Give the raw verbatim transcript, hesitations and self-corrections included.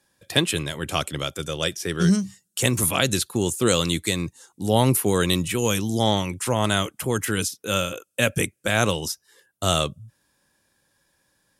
tension that we're talking about, that the lightsaber mm-hmm. can provide this cool thrill, and you can long for and enjoy long, drawn out, torturous, uh, epic battles. Uh,